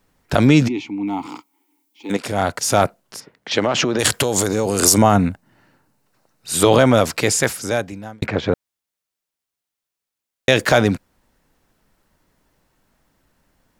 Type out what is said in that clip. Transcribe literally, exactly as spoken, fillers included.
תמיד יש מונח שנקרא קצת, כשמשהו הולך טוב וזה אורך זמן, זורם עליו כסף, זה הדינמיקה של יותר קל עם